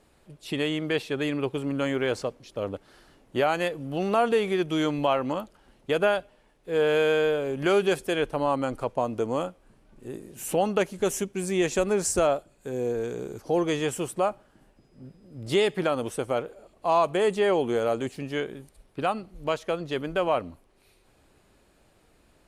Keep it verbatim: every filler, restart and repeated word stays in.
Çin'e yirmi beş ya da yirmi dokuz milyon euroya satmışlardı. Yani bunlarla ilgili duyum var mı? Ya da e, LÖ defteri tamamen kapandı mı? E, son dakika sürprizi yaşanırsa e, Jorge Jesus'la C planı bu sefer A, B, C oluyor herhalde. Üçüncü plan başkanın cebinde var mı?